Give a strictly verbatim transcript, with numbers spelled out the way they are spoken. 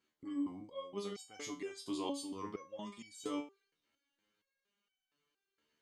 who uh, was our special guest, was also a little bit wonky, so